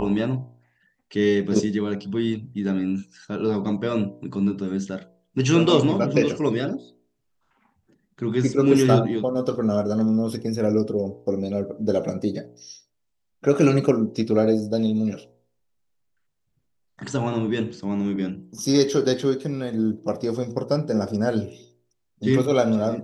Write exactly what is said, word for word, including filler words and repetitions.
colombiano, que pues sí llegó al equipo y, y también lo sacó campeón, muy contento debe estar. De hecho son dos, ¿no? Son dos colombianos. Creo que Sí, es creo que Muñoz está y, y- con otro, pero la verdad no, no sé quién será el otro, por lo menos de la plantilla. Creo que el único titular es Daniel Muñoz. está jugando muy bien, está jugando muy bien. Sí, de hecho, de hecho vi que en el partido fue importante en la final. Incluso Sí, la sí, anularon, sí.